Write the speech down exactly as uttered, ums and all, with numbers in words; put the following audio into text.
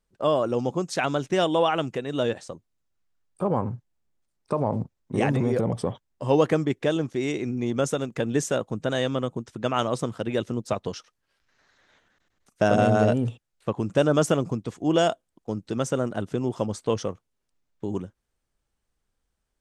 اه لو ما كنتش عملتها الله اعلم كان ايه اللي هيحصل. طبعا. طبعا مليون في المية يعني كلامك صح. هو كان بيتكلم في ايه، اني مثلا كان لسه كنت انا ايام ما انا كنت في الجامعه، انا اصلا خريج ألفين وتسعتاشر. ف تمام جميل. فكنت انا مثلا كنت في اولى، كنت مثلا ألفين وخمستاشر في اولى.